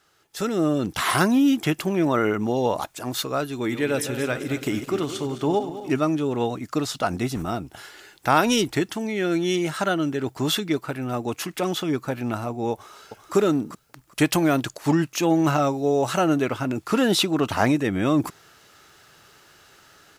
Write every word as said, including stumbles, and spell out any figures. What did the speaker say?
저는 당이 대통령을 뭐 앞장서가지고 이래라 저래라 이렇게 이끌어서도 일방적으로 이끌어서도 안 되지만 당이 대통령이 하라는 대로 거수기 역할이나 하고 출장소 역할이나 하고 그런 대통령한테 굴종하고 하라는 대로 하는 그런 식으로 당이 되면